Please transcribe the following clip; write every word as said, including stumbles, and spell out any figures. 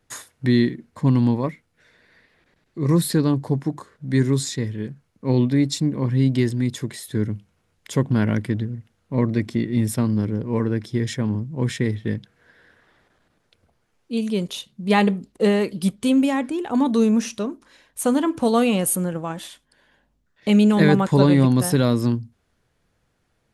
bir konumu var. Rusya'dan kopuk bir Rus şehri olduğu için orayı gezmeyi çok istiyorum. Çok merak ediyorum. Oradaki insanları, oradaki yaşamı, o şehri. İlginç. Yani e, gittiğim bir yer değil ama duymuştum. Sanırım Polonya'ya sınırı var. Emin Evet, olmamakla Polonya birlikte. olması lazım.